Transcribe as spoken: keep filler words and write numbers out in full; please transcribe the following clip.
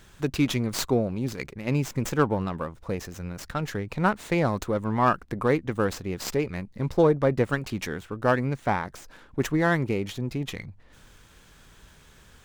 The teaching of school music in any considerable number of places in this country cannot fail to have remarked the great diversity of statement employed by different teachers regarding the facts which we are engaged in teaching.